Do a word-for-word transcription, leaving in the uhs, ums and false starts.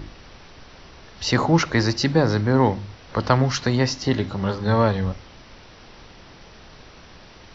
Психушкой за тебя заберу, потому что я с телеком разговариваю.